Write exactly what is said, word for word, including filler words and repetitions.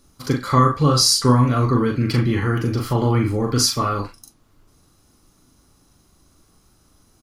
The Karplus strong algorithm can be heard in the following Vorbis file.